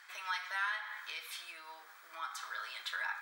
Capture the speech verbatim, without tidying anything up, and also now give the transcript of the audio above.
Thing like that if you want to really interact.